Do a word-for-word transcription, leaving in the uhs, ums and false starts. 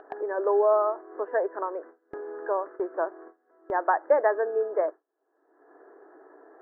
in a lower social-economic status. Yeah, but that doesn't mean that